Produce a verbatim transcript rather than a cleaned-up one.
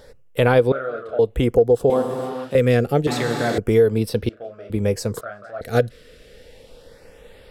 And I've literally told people before, hey man, I'm just here to grab a beer, meet some people, maybe make some friends. Like I'd,